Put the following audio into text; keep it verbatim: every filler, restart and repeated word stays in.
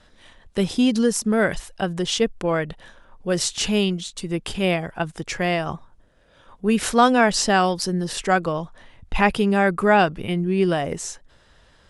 The heedless mirth of the shipboard was changed to the care of the trail. We flung ourselves in the struggle, packing our grub in relays.